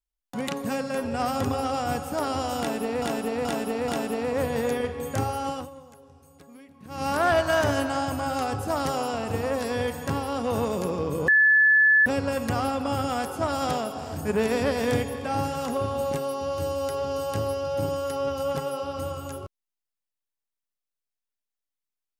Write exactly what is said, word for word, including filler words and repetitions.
विठ्ठल नामाचा रे अरे अरे अरे टा विठ्ठल नामाचा रे टा हो विठ्ठल नामाचा रे टा हो